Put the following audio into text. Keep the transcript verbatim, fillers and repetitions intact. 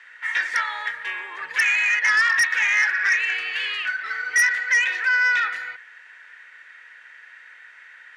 Soul food without calories. Nothing's wrong.